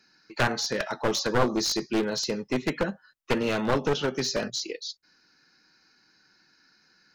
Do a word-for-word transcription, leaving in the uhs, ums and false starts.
dedicant-se a qualsevol disciplina científica tenia moltes reticències.